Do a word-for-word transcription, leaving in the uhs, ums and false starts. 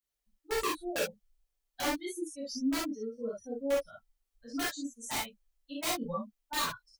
Not at all. And Missus Gibson wondered little at her daughter, as much as to say, if anyone, that.